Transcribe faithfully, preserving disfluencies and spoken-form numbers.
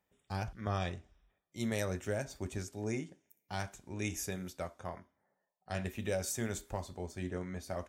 at my email address, which is lee at lee sims dot com. And if you do as soon as possible so you don't miss out